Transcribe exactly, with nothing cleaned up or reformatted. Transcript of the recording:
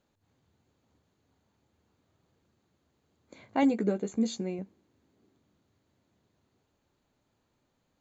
анекдоты смешные